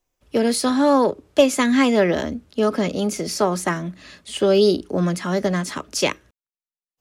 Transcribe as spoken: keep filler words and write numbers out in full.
有的时候被伤害的人也有可能因此受伤，所以我们才会跟他吵架。